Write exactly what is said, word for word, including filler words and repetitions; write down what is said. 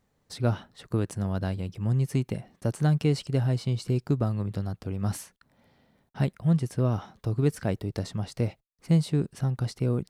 私が植物の話題や疑問について雑談形式で配信していく番組となっております。はい、本日は特別会といたしまして、先週参加して